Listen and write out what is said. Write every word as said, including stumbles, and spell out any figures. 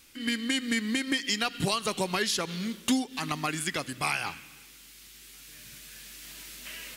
Mimi mimi mimi inapoanza kwa maisha mtu anamalizika vibaya.